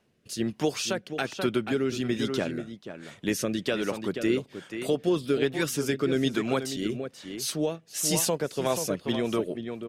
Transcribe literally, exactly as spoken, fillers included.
pour chaque acte de biologie médicale. Les syndicats de leur côté proposent de réduire ces économies de moitié, soit six cent quatre-vingt-cinq millions d'euros.